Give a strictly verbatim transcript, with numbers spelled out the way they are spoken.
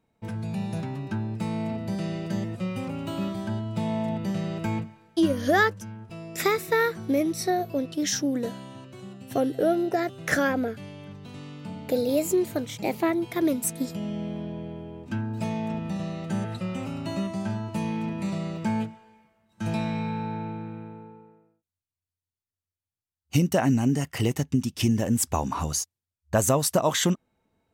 Ihr hört Pfeffer, Minze und die Schule von Irmgard Kramer. Gelesen von Stefan Kaminski. Hintereinander kletterten die Kinder ins Baumhaus. Da sauste auch schon